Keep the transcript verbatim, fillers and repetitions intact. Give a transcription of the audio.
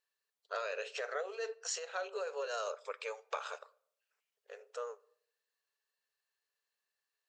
A ver, es que Rowlet sí es algo de volador, porque es un pájaro. Entonces,